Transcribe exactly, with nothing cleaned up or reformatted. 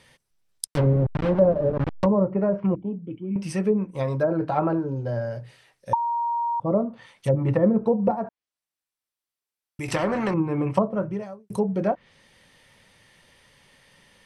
هذا مؤتمر كده اسمه كوب سبعة وعشرين، يعني ده اللي اتعمل مؤخرا. كان بيتعمل كوب بقى بيتعمل من من فتره كبيره قوي الكوب ده